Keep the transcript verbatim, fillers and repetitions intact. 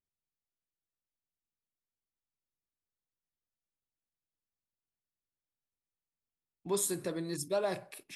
بص، انت بالنسبة لك